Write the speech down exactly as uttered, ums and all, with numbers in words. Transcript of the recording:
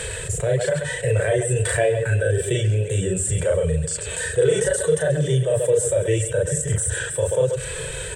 Structure and rising crime under the failing A N C government. The latest quarterly Labour Force Survey statistics for fourth